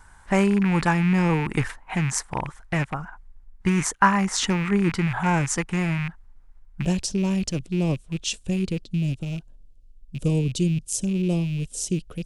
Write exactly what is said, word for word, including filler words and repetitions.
Fain would I know if henceforth ever these eyes shall read in hers again that light of love which faded never, though dimmed so long with secret